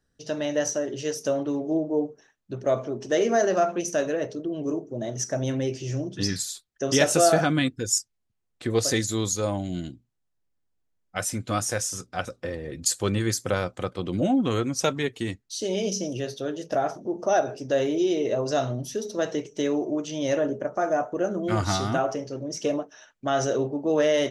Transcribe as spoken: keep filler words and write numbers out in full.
também dessa gestão do Google, do próprio, que daí vai levar para o Instagram, é tudo um grupo, né? Eles caminham meio que juntos. Isso. Então, e essas tua... ferramentas que vocês Pode... usam, assim, estão acessos, é, disponíveis para todo mundo? Eu não sabia que... Sim, sim, gestor de tráfego, claro, que daí é os anúncios, tu vai ter que ter o, o dinheiro ali para pagar por anúncio uhum. e tal, tem todo um esquema, mas o Google Ads,